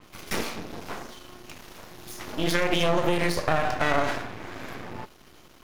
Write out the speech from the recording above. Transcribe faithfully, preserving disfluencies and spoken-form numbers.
These are the elevators at uh,